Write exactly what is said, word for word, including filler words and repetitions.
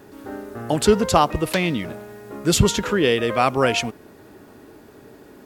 onto the top of the fan unit. This was to create a vibration.